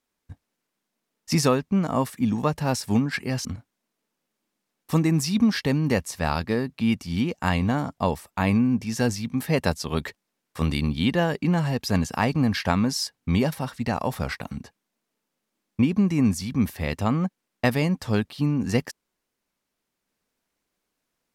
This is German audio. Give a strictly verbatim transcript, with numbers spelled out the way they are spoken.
Sie sollten auf Iluvatars Wunsch ersten. Von den sieben Stämmen der Zwerge geht je einer auf einen dieser sieben Väter zurück, von denen jeder innerhalb seines eigenen Stammes mehrfach wieder auferstand. Neben den sieben Vätern erwähnt Tolkien sechs